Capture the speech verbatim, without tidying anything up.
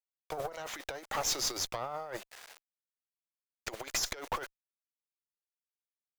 But when every day passes us by, the weeks go quick.